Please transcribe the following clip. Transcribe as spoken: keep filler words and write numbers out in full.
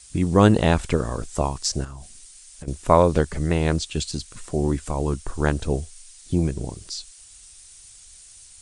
We run after our thoughts now, and follow their commands just as before we followed parental, human ones.